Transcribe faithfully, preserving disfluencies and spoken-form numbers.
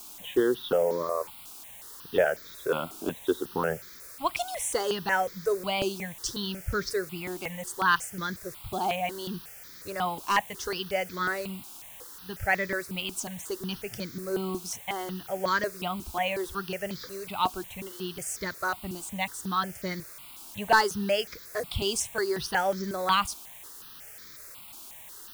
year. So, um, yeah, it's, uh, it's disappointing. What can you say about the way your team persevered in this last month of play? I mean, you know, at the trade deadline, the Predators made some significant moves, and a lot of young players were given a huge opportunity to step up in this next month, and you guys make a case for yourselves in the last